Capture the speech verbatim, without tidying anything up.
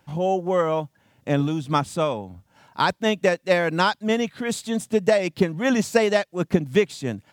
whole world and lose my soul. I think that there are not many Christians today can really say that with conviction.